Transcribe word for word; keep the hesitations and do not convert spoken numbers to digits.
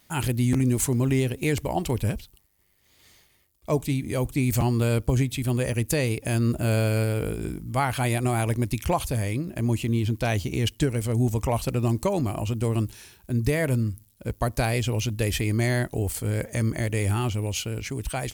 vragen die jullie nu formuleren eerst beantwoord hebt. Ook die, ook die van de positie van de R I T. En uh, waar ga je nou eigenlijk met die klachten heen? En moet je niet eens een tijdje eerst turven hoeveel klachten er dan komen? Als het door een, een derde partij, zoals het D C M R of uh, M R D H, zoals uh, Sjoerd Gijs